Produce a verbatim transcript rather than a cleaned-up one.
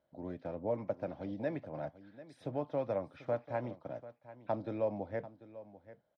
گروه طالبان به تنهایی نمیتواند ثبات را در آن کشور تامین کند. حمدالله محب